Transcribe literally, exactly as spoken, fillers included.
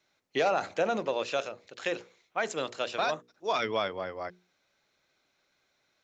יאללה, תן לנו בראש, שחר, תתחיל. מה יצבן אותך השבוע? וואי, וואי, וואי, וואי.